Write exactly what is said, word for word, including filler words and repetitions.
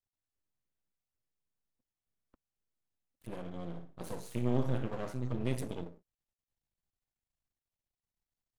Claro, no, no. O sea, sí me gusta la preparación de con leche, pero